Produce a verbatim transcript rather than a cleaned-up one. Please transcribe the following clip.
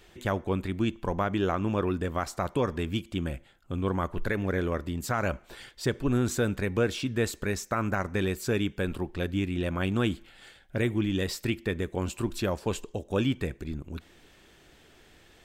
au contribuit probabil la numărul devastator de victime în urma cutremurelor din țară. Se pun însă întrebări și despre standardele țării pentru clădirile mai noi. Regulile stricte de construcție au fost ocolite prin